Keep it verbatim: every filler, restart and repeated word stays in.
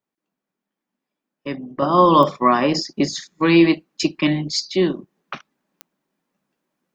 A bowl of rice is free with chicken stew.